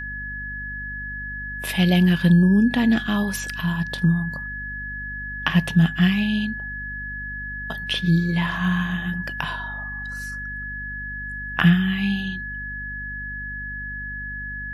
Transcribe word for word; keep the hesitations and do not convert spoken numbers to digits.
Verlängere nun deine Ausatmung. Atme ein und lang aus. Ein